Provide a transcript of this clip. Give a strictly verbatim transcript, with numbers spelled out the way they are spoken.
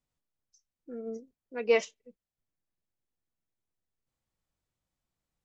hmm, I guess